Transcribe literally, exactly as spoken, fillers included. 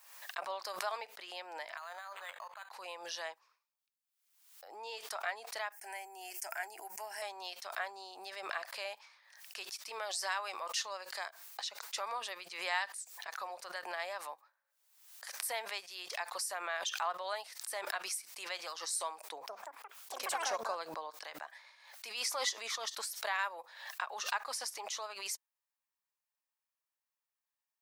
A bolo to veľmi príjemné, ale naozaj opakujem, že nie je to ani trapné, nie je to ani ubohé, nie je to ani neviem aké. Keď ty máš záujem od človeka, však čo môže byť viac, ako mu to dať najavo? Chcem vedieť, ako sa máš, alebo len chcem, aby si ty vedel, že som tu. Keby čokoľvek bolo treba. Ty vyšleš, vyšleš tú správu a už ako sa s tým človek vyspí,